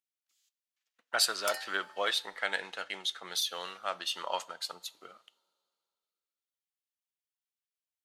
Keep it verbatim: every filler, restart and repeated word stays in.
Als er sagte, wir bräuchten keine Interimskommission, habe ich ihm aufmerksam zugehört.